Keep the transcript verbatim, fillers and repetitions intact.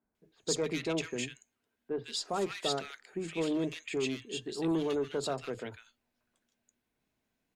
Spaghetti, Spaghetti Junction, Junction, this five-stack free-flowing interchange is the only one in South Africa.